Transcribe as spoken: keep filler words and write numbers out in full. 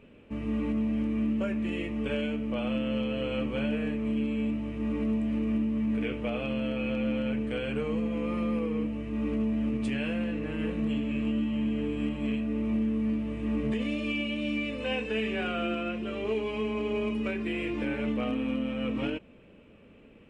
पतित पावनी कृपा करो जननी, दीन दयालो पतित पावनी।